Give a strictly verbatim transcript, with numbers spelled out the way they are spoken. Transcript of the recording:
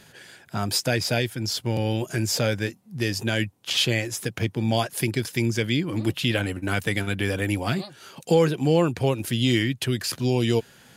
um, stay safe and small, and so that there's no chance that people might think of things of you, and which you don't even know if they're going to do that anyway? Or is it more important for you to explore your